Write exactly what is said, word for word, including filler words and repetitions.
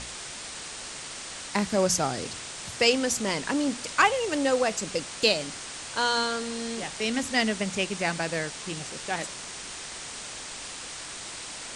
Echo aside, famous men. I mean, I don't even know where to begin. Um, yeah, famous men have been taken down by their penises. Go ahead.